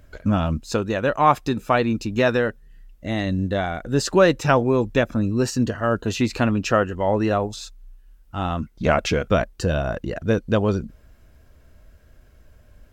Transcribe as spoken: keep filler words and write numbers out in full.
Um, so yeah, they're often fighting together, and uh, the Scoia'tael will definitely listen to her because she's kind of in charge of all the elves. Um, gotcha. But uh, yeah, that that wasn't.